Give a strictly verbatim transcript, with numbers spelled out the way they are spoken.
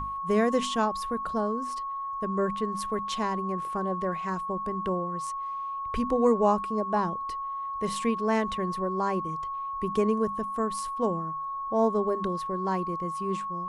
There the shops were closed. The merchants were chatting in front of their half-open doors. People were walking about. The street lanterns were lighted. Beginning with the first floor, all the windows were lighted as usual.